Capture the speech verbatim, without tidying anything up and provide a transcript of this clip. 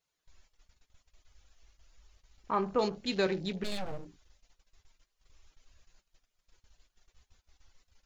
Антон, пидор еблин.